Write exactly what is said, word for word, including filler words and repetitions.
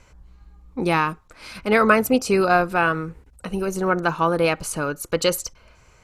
Yeah. And it reminds me too of, um, I think it was in one of the holiday episodes, but just